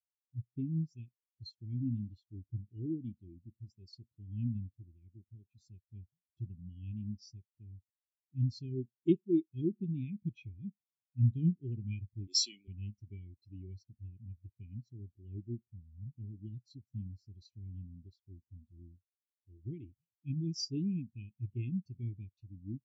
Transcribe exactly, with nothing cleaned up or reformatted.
are things that Australian industry can already do because they're supplying them to the agriculture sector, to the mining sector. And so if we open the aperture and don't automatically assume we need to go to the U S Department of Defense or a global prime, there are lots of things that Australian industry can do already. And we're seeing that, again, to go back to the youth